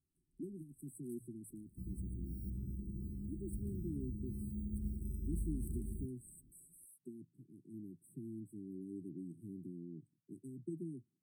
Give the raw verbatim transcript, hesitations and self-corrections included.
Maybe that's the solution I thought to this. I just wonder if this is the first step in a change in the way that we handle a bigger